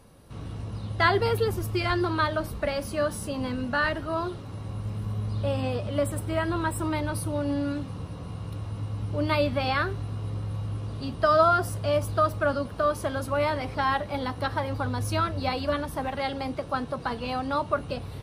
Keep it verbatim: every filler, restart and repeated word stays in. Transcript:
Tal vez les estoy dando malos precios, sin embargo, eh, les estoy dando más o menos un, una idea. Y todos estos productos se los voy a dejar en la caja de información y ahí van a saber realmente cuánto pagué o no, porque